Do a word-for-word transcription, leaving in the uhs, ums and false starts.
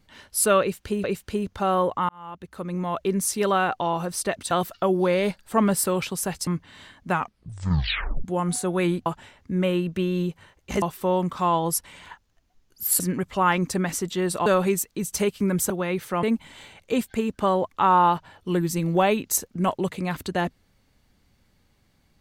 So if, pe- if people are becoming more insular or have stepped away from a social setting that once a week or maybe his phone calls, isn't replying to messages, or so he's, he's taking them away from. If people are losing weight, not looking after their